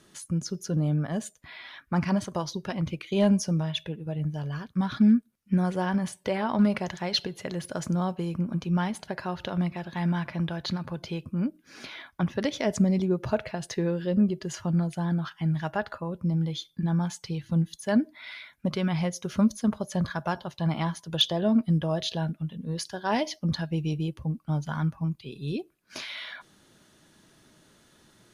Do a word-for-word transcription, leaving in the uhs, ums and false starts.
zuzunehmen ist. Man kann es aber auch super integrieren, zum Beispiel über den Salat machen. Norsan ist der Omega drei Spezialist aus Norwegen und die meistverkaufte Omega drei Marke in deutschen Apotheken. Und für dich als meine liebe Podcast-Hörerin gibt es von Norsan noch einen Rabattcode, nämlich Namaste fünfzehn. Mit dem erhältst du fünfzehn Prozent Rabatt auf deine erste Bestellung in Deutschland und in Österreich unter w w w punkt norsan punkt d e.